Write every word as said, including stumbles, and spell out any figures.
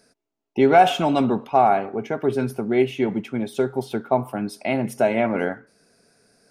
The irrational number pi, which represents the ratio between a circle's circumference and its diameter.